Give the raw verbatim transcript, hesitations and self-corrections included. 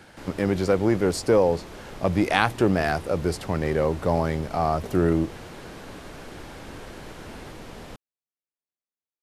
Images, I believe there's stills of the aftermath of this tornado going uh, through